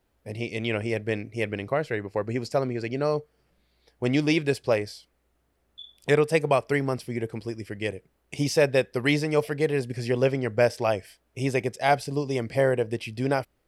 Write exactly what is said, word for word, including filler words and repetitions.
and he and you know he had been he had been incarcerated before, but he was telling me, he was like, you know, when you leave this place, it'll take about three months for you to completely forget it. He said that the reason you'll forget it is because you're living your best life. He's like, it's absolutely imperative that you do not